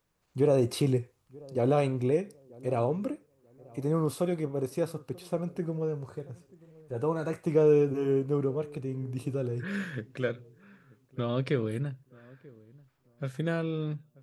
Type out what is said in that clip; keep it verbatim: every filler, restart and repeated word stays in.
Yo era de Chile y hablaba inglés, era hombre y tenía un usuario que parecía sospechosamente como de mujer, así. Era toda una táctica de, de neuromarketing digital ahí. Claro. No, qué buena. Al final.